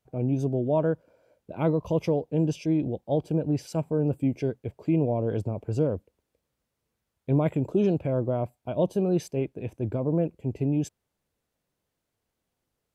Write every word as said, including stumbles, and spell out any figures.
unusable water, the agricultural industry will ultimately suffer in the future if clean water is not preserved. In my conclusion paragraph, I ultimately state that if the government continues